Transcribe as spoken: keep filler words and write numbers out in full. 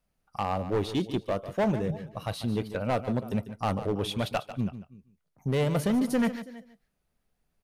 あの、ボイシーっていうプラットフォームで発信できたらなと思ってね、あの、応募しました。うん。で、まあ、先日ね、